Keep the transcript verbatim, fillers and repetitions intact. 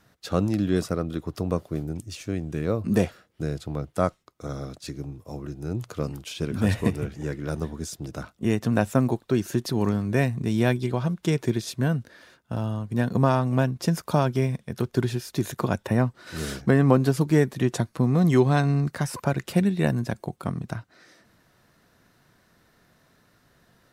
전 인류의 사람들이 고통받고 있는 이슈인데요. 네, 네 정말 딱 어, 지금 어울리는 그런 주제를 가지고 네. 오늘 이야기를 나눠보겠습니다. 예, 좀 낯선 곡도 있을지 모르는데 이제 이야기와 함께 들으시면 어, 그냥 음악만 친숙하게 또 들으실 수도 있을 것 같아요. 네. 먼저 소개해드릴 작품은 요한 카스파르 케를이라는 작곡가입니다.